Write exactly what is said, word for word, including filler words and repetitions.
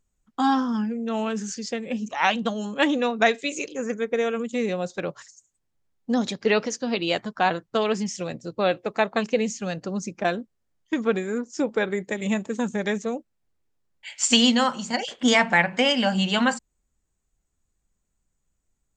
Ay, no, eso sí sería. Ay, no, ay, no, está difícil. Yo siempre quería hablar muchos idiomas, pero no, yo creo que escogería tocar todos los instrumentos, poder tocar cualquier instrumento musical. Me parece súper inteligente hacer eso. Sí, no, y sabes que aparte los idiomas